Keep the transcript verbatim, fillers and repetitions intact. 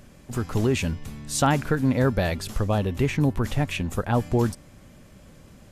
For collision, side curtain airbags provide additional protection for outboard